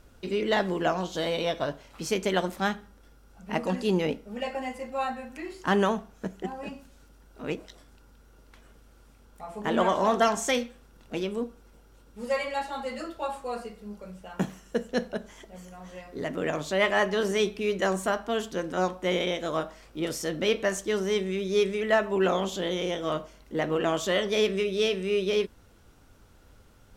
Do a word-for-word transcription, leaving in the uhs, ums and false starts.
J'ai vu la boulangère, puis c'était le refrain à vous continuer. Vous la connaissez pas un peu plus? Ah non. Ah oui? Oui. Alors, Alors on dansait, voyez-vous? Vous allez me la chanter deux ou trois fois, c'est tout, comme ça. La boulangère. La boulangère a deux écus dans sa poche de dentaire. Yo se bé parce que j'ai vu, j'ai vu la boulangère. La boulangère, j'ai vu, j'ai vu, j'ai vu.